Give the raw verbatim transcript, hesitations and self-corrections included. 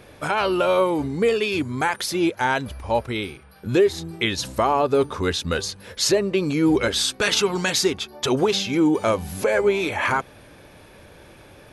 Hello, Millie, Maxie, and Poppy. This is Father Christmas, sending you a special message to wish you a very happy...